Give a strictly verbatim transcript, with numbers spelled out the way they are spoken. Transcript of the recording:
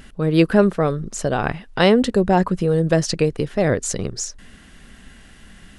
"Where do you come from?" said I. "I am to go back with you and investigate the affair, it seems."